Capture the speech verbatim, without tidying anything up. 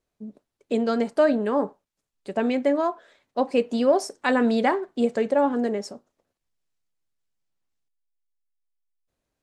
en donde estoy, no. Yo también tengo objetivos a la mira y estoy trabajando en eso.